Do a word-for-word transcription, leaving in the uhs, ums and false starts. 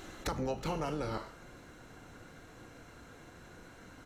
กับงบเท่านั้นเหรอ